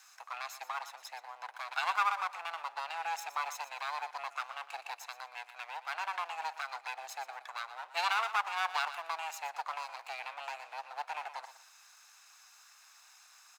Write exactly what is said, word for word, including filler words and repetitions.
tukelas ಶಿಫಾರಸನ್ನು செய்து வந்திருக்கார். அதுக்கப்புறம் பார்த்தீங்கன்னா நம்ம தோனியுடைய சிபாரிசை நிராகரித்துள்ள தமிழ்நாடு கிரிக்கெட் சங்கம் ஏற்கனவே பன்னிரண்டு அணிகளை தாங்கள் தேர்வு செய்து விட்டதாகவும் இதனால பார்த்தீங்கன்னா ஜார்க்கண்ட் அணியை சேர்த்துக்கொள்ள எங்களுக்கு இடமில்லை என்று முகத்தில் எடுத்தது